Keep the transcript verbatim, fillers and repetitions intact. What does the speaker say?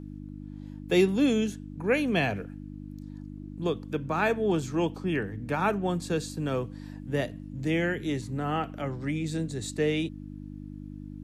They lose gray matter. Look, the Bible is real clear. God wants us to know that there is not a reason to stay